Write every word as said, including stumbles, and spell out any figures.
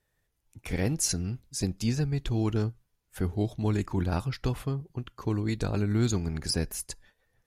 Grenzen sind dieser Methode für hochmolekulare Stoffe und kolloidale Lösungen gesetzt.